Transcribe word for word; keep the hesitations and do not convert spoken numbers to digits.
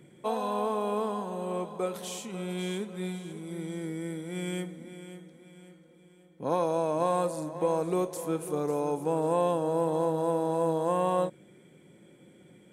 بخشیدیم باز با لطف فراوان